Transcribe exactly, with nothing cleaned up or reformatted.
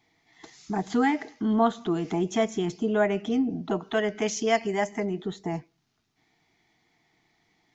Batzuek moztu eta itsatsi estiloarekin doktore tesiak idazten dituzte.